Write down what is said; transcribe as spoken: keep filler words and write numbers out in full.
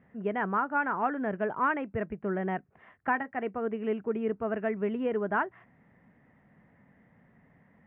என மாகாண ஆளுநர்கள் ஆணை பிறப்பித்துள்ளனர். கடற்கரை பகுதிகளில் குடியிருப்பவர்கள் வெளியேறுவதால்